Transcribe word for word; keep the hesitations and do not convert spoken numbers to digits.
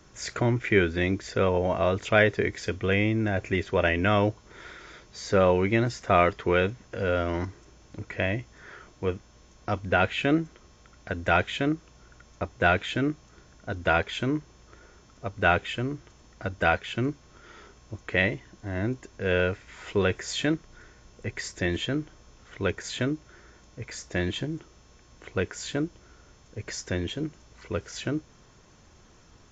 It's confusing, so I'll try to explain at least what I know. So we're gonna start with uh, okay with abduction, adduction, abduction, adduction, abduction, adduction, okay, and uh, flexion, extension, flexion, extension, flexion, extension, flexion,